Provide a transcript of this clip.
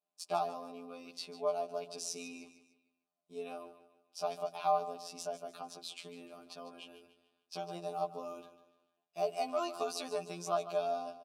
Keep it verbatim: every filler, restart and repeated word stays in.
style anyway to what I'd like to see, you know, sci-fi, how I'd like to see sci-fi concepts treated on television. Certainly than Upload. And, and really closer than things like, uh,